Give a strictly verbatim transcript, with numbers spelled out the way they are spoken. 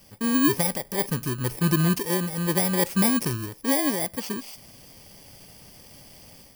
We zaten trots natuurlijk met goede moed en, en we zijn er wat smelten hier. Ja, ja, precies.